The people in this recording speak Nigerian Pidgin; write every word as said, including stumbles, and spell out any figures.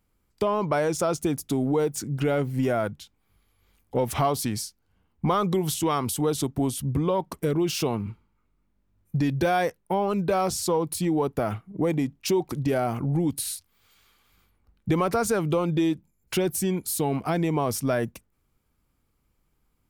turn Bayelsa State to wet graveyard of houses. Mangrove swamps wey suppose block erosion dey die under salty water wey dey choke their roots. The matter sef don dey threa ten some animals like